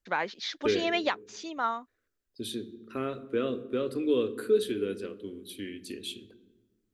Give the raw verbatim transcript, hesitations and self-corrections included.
是吧？是不是因为氧对对对，气吗？就是它不要不要通过科学的角度去解释的。